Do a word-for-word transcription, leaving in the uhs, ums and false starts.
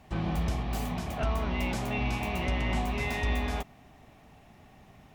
Only me and you.